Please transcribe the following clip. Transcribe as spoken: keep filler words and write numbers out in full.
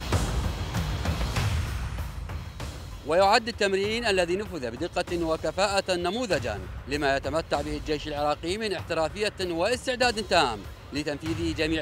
ويعد التمرين الذي نفذ بدقة وكفاءة نموذجا لما يتمتع به الجيش العراقي من احترافية واستعداد تام لتنفيذ جميع